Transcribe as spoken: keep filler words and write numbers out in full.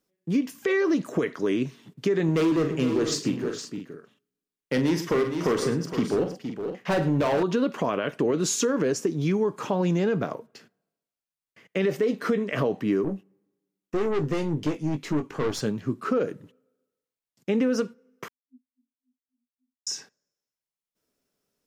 you'd fairly quickly get a native English speaker. speaker. And these per- persons, people, people, had knowledge of the product or the service that you were calling in about. And if they couldn't help you, they would then get you to a person who could. And it was a